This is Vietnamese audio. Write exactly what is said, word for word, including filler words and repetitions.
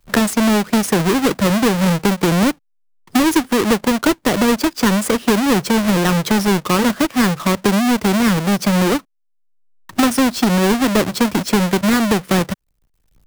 casino khi sở hữu hệ thống điều hành tiên tiến nhất. Những dịch vụ được cung cấp tại đây chắc chắn sẽ khiến người chơi hài lòng cho dù có là khách hàng khó tính như thế nào đi chăng nữa. Mặc dù chỉ mới hoạt động trên thị trường Việt Nam được vài tháng,